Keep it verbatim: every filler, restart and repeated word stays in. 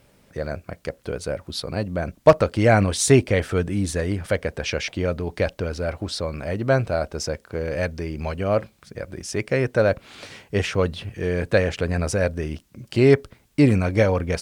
jelent meg kétezer-huszonegyben. Pataki János Székelyföld ízei, a Feketesas kiadó kétezer-huszonegyben, tehát ezek erdélyi magyar, erdélyi székelyételek, és hogy teljes legyen az erdélyi kép, Irina Georgescu